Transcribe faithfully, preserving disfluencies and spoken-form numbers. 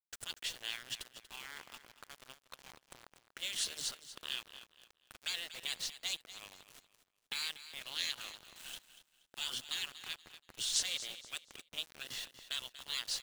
functionaries to the bar of the criminal court for abuses committed against NATO and Atlanta was not a proceeding with the English middle class.